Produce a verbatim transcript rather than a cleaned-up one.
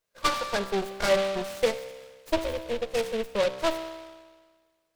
Consequences are to shift, such as implications for